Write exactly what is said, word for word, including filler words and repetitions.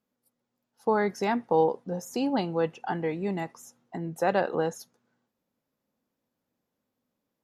For example, the C language under Unix and Zeta Lisp.